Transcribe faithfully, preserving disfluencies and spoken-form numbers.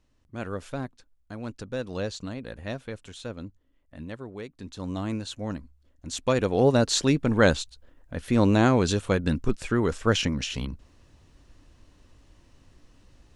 Matter of fact, I went to bed last night at half after seven and never waked until nine this morning. In spite of all that sleep and rest, I feel now as if I'd been put through a threshing machine.